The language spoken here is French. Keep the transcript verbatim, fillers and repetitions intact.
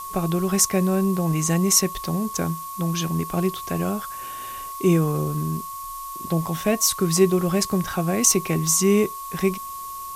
par Dolores Cannon dans les années soixante-dix, donc j'en ai parlé tout à l'heure. Et euh, donc en fait, ce que faisait Dolores comme travail, c'est qu'elle faisait ré-